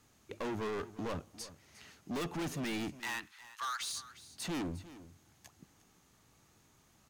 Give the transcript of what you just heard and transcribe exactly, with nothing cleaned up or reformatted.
overlooked. Look with me at verse two.